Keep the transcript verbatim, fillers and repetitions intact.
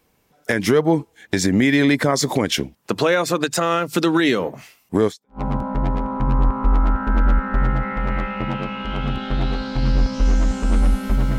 And dribble is immediately consequential. The playoffs are the time for the real. Real.